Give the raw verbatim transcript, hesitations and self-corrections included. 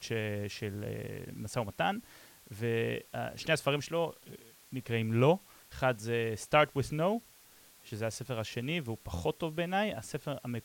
ש, של משא ומתן, ושני הספרים שלו נקראים לא, אחד זה Start with No, שזה הספר השני, והוא פחות טוב בעיניי, הספר המקורי,